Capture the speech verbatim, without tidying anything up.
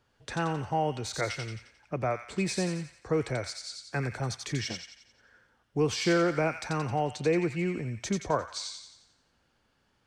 town hall discussion about policing, protests, and the Constitution. We'll share that town hall today with you in two parts.